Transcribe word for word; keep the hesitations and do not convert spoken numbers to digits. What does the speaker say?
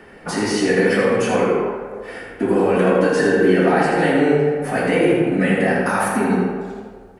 Til cirka klokken tolv. Du kan holde dig opdateret via rejseplanen fra i dag, mandag aften.